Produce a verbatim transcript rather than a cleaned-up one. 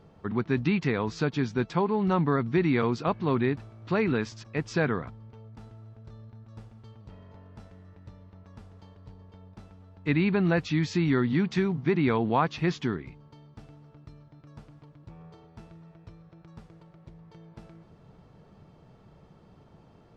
with the details such as the total number of videos uploaded, playlists, et cetera. It even lets you see your YouTube video watch history.